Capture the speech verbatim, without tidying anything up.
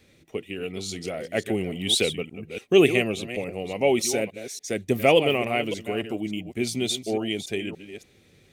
put here, and this is exactly echoing what you said, but really hammers the point home. I've always said, said development on Hive is great, but we need business-orientated